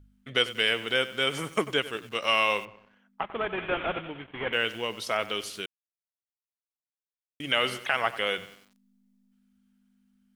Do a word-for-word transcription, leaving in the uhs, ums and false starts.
Best Man, but that, that's a little different. But um, I feel like they've done other movies together as well besides those two. You know, it's kind of like a